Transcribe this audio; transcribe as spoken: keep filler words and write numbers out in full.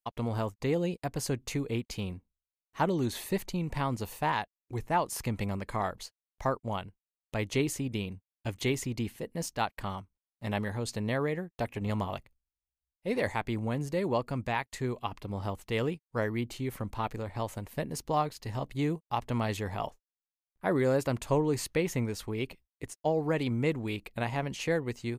Optimal Health Daily, Episode two eighteen. How to Lose fifteen pounds of Fat Without Skimping on the Carbs, Part one, by J C Dean of j c d fitness dot com. And I'm your host and narrator, Doctor Neal Malik. Hey there, happy Wednesday. Welcome back to Optimal Health Daily, where I read to you from popular health and fitness blogs to help you optimize your health. I realized I'm totally spacing this week. It's already midweek, and I haven't shared with you